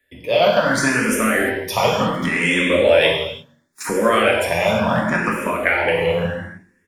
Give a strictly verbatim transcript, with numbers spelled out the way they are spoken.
I can understand if it's not your type of game, but like four out of ten, like get the fuck out of here.